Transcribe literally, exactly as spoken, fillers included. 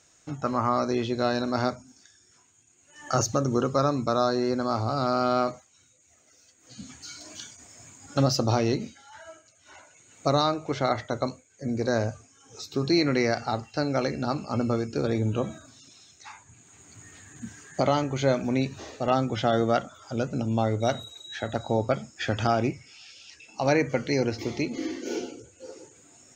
महादेशिकाय नमः। अस्मद्गुरुपरम्परायै नमः। நம்ம சபாயை பராங்குஷாஷ்டகம் என்கிற ஸ்துதியினுடைய அர்த்தங்களை நாம் அனுபவித்து வருகின்றோம். பராங்குஷ முனி, பராங்குஷாழ்வார் அல்லது நம்மாழ்வார், ஷடகோபர், ஷடாரி, அவரை பற்றி ஒரு ஸ்துதி.